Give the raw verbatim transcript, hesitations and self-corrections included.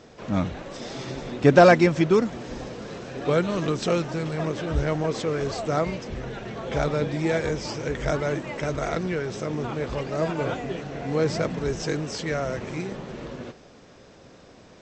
No. ¿Qué tal aquí en Fitur? Bueno, nosotros tenemos un hermoso stand. Cada día, es, cada, cada año estamos mejorando nuestra presencia aquí.